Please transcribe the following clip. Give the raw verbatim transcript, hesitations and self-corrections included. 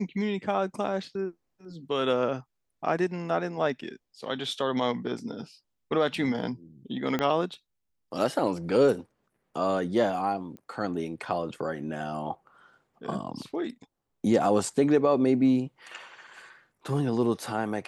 community college classes, but uh, I didn't I didn't like it, so I just started my own business. What about you, man? Are you going to college? Well, that sounds good. Uh, yeah, I'm currently in college right now. Yeah, um, sweet. Yeah, I was thinking about maybe doing a little time at